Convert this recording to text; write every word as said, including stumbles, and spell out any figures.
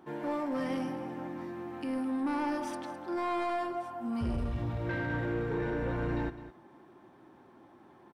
away. You must love me.